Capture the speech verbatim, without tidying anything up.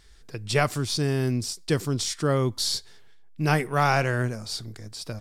the Jeffersons, Different Strokes, Knight Rider. That was some good stuff.